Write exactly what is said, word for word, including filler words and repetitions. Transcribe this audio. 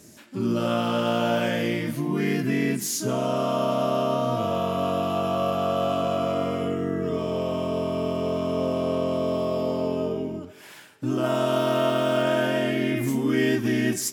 life with its sorrow, life with its